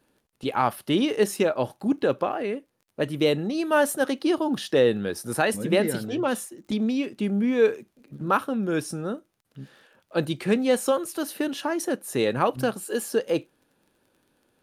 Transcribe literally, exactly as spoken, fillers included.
die AfD ist ja auch gut dabei, weil die werden niemals eine Regierung stellen müssen. Das heißt, die Wollen werden die ja sich nicht. niemals die, Mü die Mühe machen müssen. Ne? Und die können ja sonst was für einen Scheiß erzählen. Hauptsache, es ist so, ey,